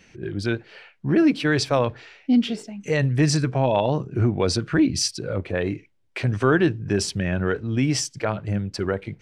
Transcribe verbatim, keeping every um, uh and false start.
It was a really curious fellow. Interesting. And Vincent de Paul, who was a priest, okay, converted this man, or at least got him to recognize